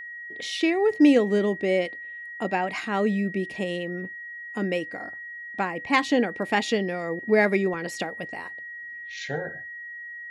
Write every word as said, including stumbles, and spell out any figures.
Share with me a little bit about how you became a maker, by passion or profession or wherever you want to start with that. Sure.